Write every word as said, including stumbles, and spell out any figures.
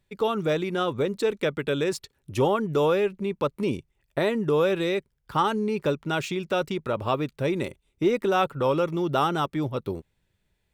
Silicon વેલીના venture capitalist, John ડોએરની પત્ની, N ડોએરે, ખાનની કલ્પનાશીલતાથી પ્રભાવિત થઈને, એક લાખ ડોલરનું દાન આપ્યું હતું.